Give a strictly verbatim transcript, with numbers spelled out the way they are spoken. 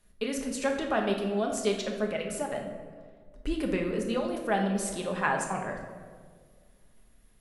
It is constructed by making one stitch and forgetting seven. The peekaboo is the only friend the mosquito has on Earth.